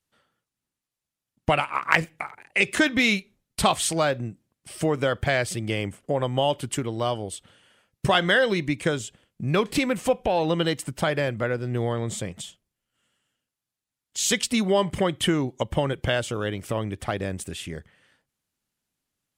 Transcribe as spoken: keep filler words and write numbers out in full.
But I, I, it could be tough sledding for their passing game on a multitude of levels, primarily because no team in football eliminates the tight end better than New Orleans Saints. sixty-one point two opponent passer rating throwing to tight ends this year.